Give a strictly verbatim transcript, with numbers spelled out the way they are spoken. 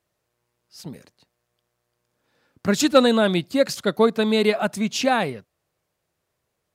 смерть. Прочитанный нами текст в какой-то мере отвечает